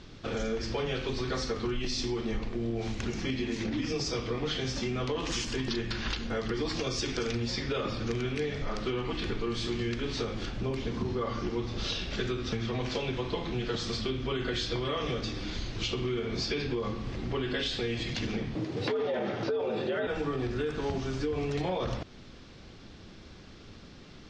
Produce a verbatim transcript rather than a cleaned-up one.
Исполняя тот заказ, который есть сегодня у представителей бизнеса, промышленности и, наоборот, представители производственного сектора не всегда осведомлены о той работе, которая сегодня ведется в научных кругах. И вот этот информационный поток, мне кажется, стоит более качественно выравнивать, чтобы связь была более качественной и эффективной. Сегодня в целом на федеральном уровне для этого уже сделано немало.